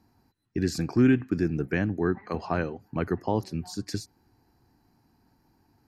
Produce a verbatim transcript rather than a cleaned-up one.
It is included within the Van Wert, Ohio Micropolitan Statistical Area.